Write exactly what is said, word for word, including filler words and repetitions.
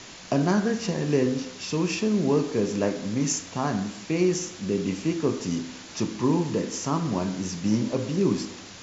Another challenge social workers like Miz Tan face the difficulty to prove that someone is being abused.